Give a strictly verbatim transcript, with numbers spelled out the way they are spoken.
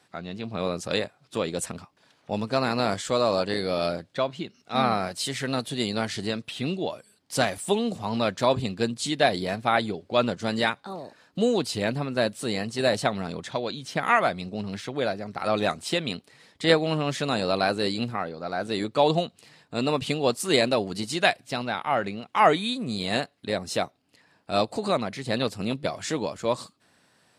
啊年轻朋友的择业做一个参考。我们刚才呢说到了这个招聘啊，嗯、其实呢最近一段时间，苹果在疯狂的招聘跟基带研发有关的专家。哦，目前他们在自研基带项目上有超过一千二百名工程师，未来将达到两千名。这些工程师呢，有的来自于英特尔，有的来自于高通。呃，那么苹果自研的 五 G 基带将在二零二一年亮相。呃，库克呢之前就曾经表示过说。